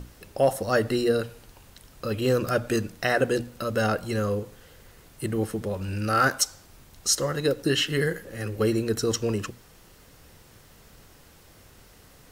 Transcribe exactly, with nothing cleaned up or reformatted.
awful idea. Again, I've been adamant about, you know, indoor football not starting up this year and waiting until twenty twenty.